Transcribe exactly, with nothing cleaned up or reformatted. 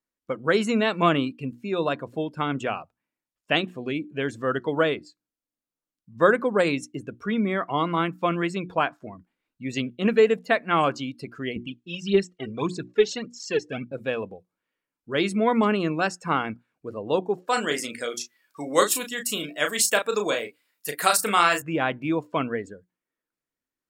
But raising that money can feel like a full-time job. Thankfully, there's Vertical Raise. Vertical Raise is the premier online fundraising platform using innovative technology to create the easiest and most efficient system available. Raise more money in less time with a local fundraising coach who works with your team every step of the way to customize the ideal fundraiser.